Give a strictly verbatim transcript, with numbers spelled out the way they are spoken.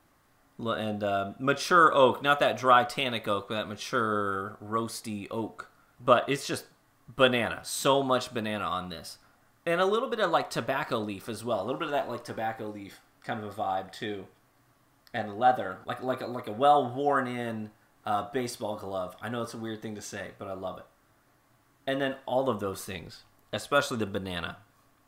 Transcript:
And uh, mature oak, not that dry tannic oak, but that mature roasty oak. But it's just banana, so much banana on this. And a little bit of like tobacco leaf as well, a little bit of that like tobacco leaf kind of a vibe too. And leather, like like a, like a well worn in uh, baseball glove. I know it's a weird thing to say, but I love it. And then all of those things, especially the banana,